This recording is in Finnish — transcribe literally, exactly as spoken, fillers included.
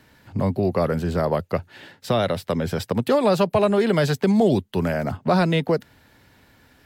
noin kuukauden sisään vaikka sairastamisesta. Mutta joillain se on palannut ilmeisesti muuttuneena. Vähän niin kuin, että